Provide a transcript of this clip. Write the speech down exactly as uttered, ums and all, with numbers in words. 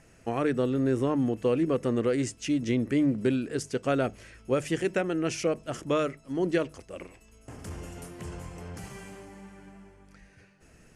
معارضة للنظام مطالبة الرئيس شي جين بينغ بالاستقالة. وفي ختام النشرة أخبار مونديال قطر.